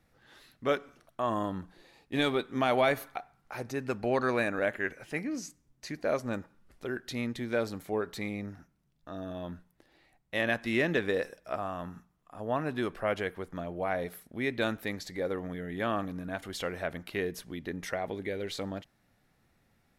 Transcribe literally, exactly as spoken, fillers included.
But, um, you know, but my wife, I, I did the Borderland record. I think it was two thousand thirteen, two thousand fourteen. Um, and at the end of it, um, I wanted to do a project with my wife. We had done things together when we were young, and then after we started having kids, we didn't travel together so much.